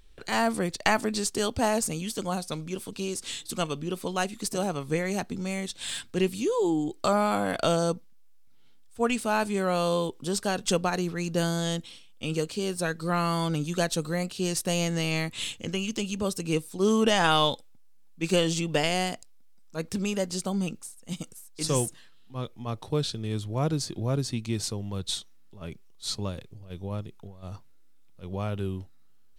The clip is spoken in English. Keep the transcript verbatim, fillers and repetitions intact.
Average. Average is still passing. You still gonna have some beautiful kids. You still gonna have a beautiful life. You can still have a very happy marriage. But if you are a forty-five year old, just got your body redone, and your kids are grown, and you got your grandkids staying there, and then you think you're supposed to get flued out because you bad, like, to me that just don't make sense. It so just, my my question is, why does he, why does he get so much like slack? Like why why like why do